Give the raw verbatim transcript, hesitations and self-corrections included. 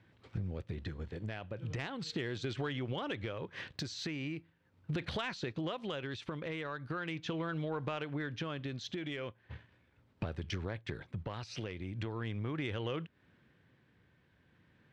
and what they do with it now. But downstairs is where you want to go to see the classic Love Letters from A R. Gurney. To learn more about it, we're joined in studio by the director, the boss lady, Doreen Moody. Hello.